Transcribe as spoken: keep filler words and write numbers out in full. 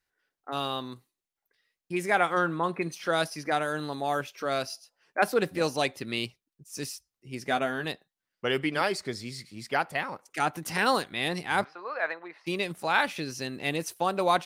Um, he's got to earn Monken's trust. He's got to earn Lamar's trust. That's what it feels like to me. It's just he's got to earn it. But it'd be nice because he's he's got talent. Got the talent, man. Absolutely. I think we've seen it in flashes, and and it's fun to watch